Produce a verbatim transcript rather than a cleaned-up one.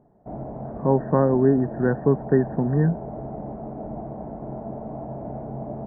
How far away is Raffles Place from here?